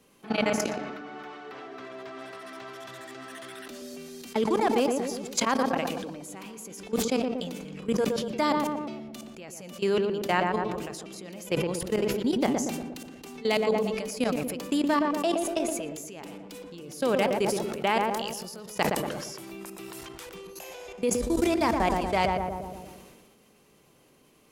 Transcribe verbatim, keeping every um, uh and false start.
Generación. ¿Alguna vez has luchado para que tu mensaje se escuche entre el ruido digital? ¿Te has sentido limitado por las opciones de voz predefinidas? La comunicación efectiva es esencial y es hora de superar esos obstáculos. Descubre la variedad